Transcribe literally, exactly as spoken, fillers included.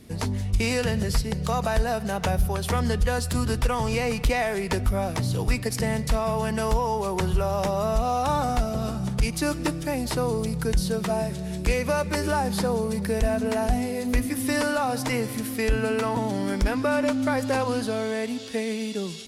Healing the sick, called by love, not by force. From the dust to the throne, yeah, he carried the cross, so we could stand tall when the whole world was lost. He took the pain so we could survive, gave up his life so we could have life. If you feel lost, if you feel alone, remember the price that was already paid. Oh.